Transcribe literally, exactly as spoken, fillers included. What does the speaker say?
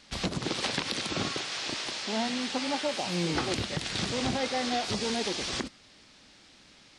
この辺に飛びましょうか。うん、そうですね。その再開が異常ないこと。